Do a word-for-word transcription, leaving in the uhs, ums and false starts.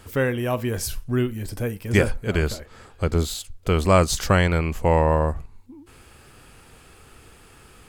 fairly obvious route you have to take, is yeah, it? Yeah, it okay. is. Like there's there's lads training for